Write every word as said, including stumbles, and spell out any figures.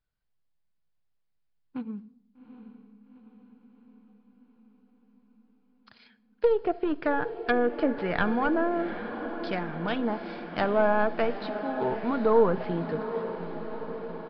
Uhum. Fica, fica. Ah, quer dizer, a Mona, que é a mãe, né? Ela até, tipo, mudou, assim, tudo.